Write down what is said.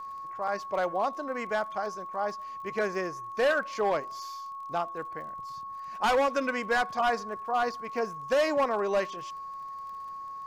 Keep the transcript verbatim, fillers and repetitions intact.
Christ, but I want them to be baptized in Christ because it is their choice, not their parents. I want them to be baptized into Christ because they want a relationship.